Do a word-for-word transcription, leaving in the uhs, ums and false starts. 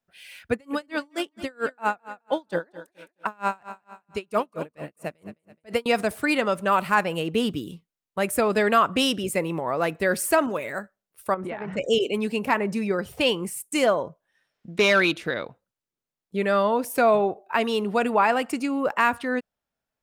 But then when they're late, they're uh, older, uh, they don't go to bed at seven. But then you have the freedom of not having a baby. Like, so they're not babies anymore. Like, they're somewhere from seven yeah. to eight, and you can kind of do your thing still. Very true. You know? So, I mean, what do I like to do after